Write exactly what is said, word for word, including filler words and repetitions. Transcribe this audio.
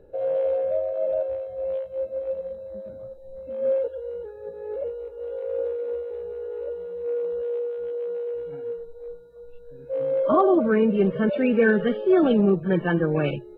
All over Indian country, there is a healing movement underway.